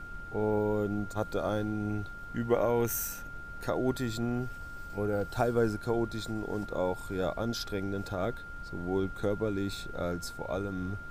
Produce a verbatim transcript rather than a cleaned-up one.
und hatte einen überaus chaotischen oder teilweise chaotischen und auch ja, anstrengenden Tag, sowohl körperlich als vor allem